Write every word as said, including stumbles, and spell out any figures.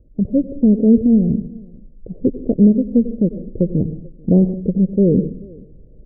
and takes my great arm, the hooks that never forsake prisoner, masked in her face,